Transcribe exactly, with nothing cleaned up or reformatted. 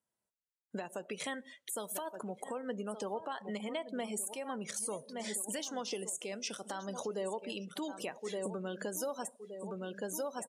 ואף על פי כן, צרפת, כמו כל מדינות אירופה, נהנית מהסכם המכסות. זה שמו של הסכם שחתם האיחוד האירופי עם טורקיה, ובמרכזו